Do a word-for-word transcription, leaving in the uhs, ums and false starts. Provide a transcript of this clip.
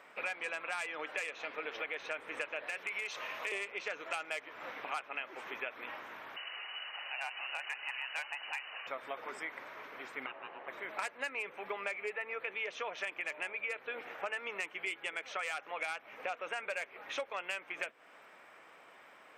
Remélem rájön, hogy teljesen fölöslegesen fizetett eddig is, és ezután meg hát ha nem fog fizetni. Csatlakozik, hát nem én fogom megvédeni őket, mi soha senkinek nem ígértünk, hanem mindenki védje meg saját magát, tehát az emberek sokan nem fizet.